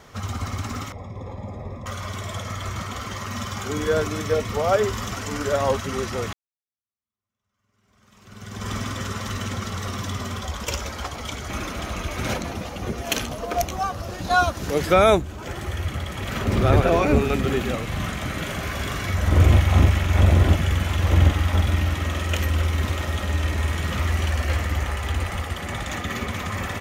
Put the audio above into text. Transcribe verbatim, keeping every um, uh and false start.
Goeie lieder zwei, goede autowissel. We gaan. We gaan hoor. Dan ben ik jou.